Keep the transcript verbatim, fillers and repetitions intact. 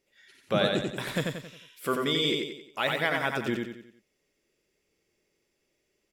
But for me, I kind of had to do